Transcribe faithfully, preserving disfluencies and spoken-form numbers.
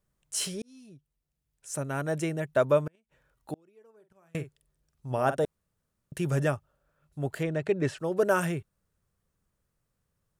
छी! सनान जे इन टब में कोरीअड़ो वेठो आहे। मां त थी भॼां। मूंखे इन खे ॾिसणो बि न आहे।